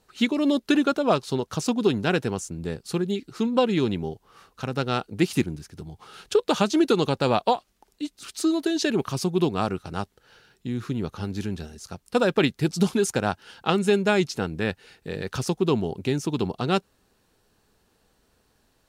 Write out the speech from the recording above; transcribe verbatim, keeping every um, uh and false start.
日頃乗ってる方はその加速度に慣れてますんで、それに踏ん張るようにも体ができてるんですけども、ちょっと初めての方はあ普通の電車よりも加速度があるかなというふうには感じるんじゃないですか。ただやっぱり鉄道ですから安全第一なんで、えー、加速度も減速度も上がって